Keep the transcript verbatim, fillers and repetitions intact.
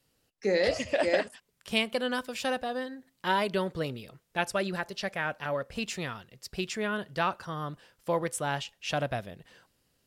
Good, good. Can't get enough of Shut Up, Evan? I don't blame you. That's why you have to check out our Patreon. It's patreon.com forward slash Shut Up, Evan.